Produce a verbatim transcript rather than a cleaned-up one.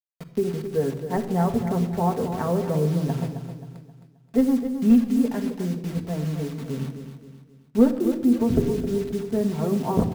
Phoenixburg has now become part of our daily life. This is hugely unfair to the paying residents. Working people should obviously return home after